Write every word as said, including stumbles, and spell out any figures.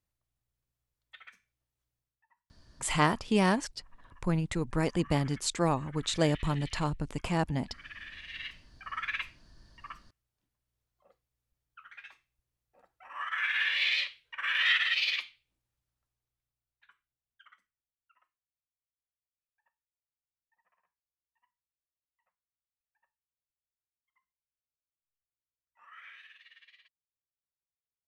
Hat? He asked, pointing to a brightly banded straw which lay upon the top of the cabinet.